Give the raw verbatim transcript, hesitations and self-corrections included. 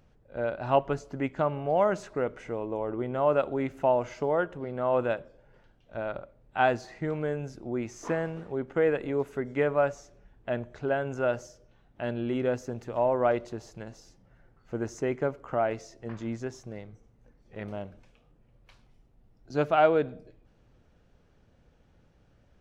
Uh, help us to become more scriptural, Lord. We know that we fall short. We know that uh, as humans we sin. We pray that you will forgive us and cleanse us and lead us into all righteousness. For the sake of Christ, in Jesus' name, amen. So if I would